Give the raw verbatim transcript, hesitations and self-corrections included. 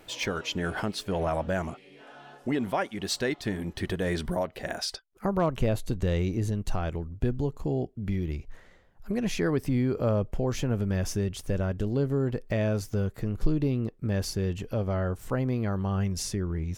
Church near Huntsville, Alabama. We invite you to stay tuned to today's broadcast. Our broadcast today is entitled Biblical Beauty. I'm going to share with you a portion of a message that I delivered as the concluding message of our Framing Our Minds series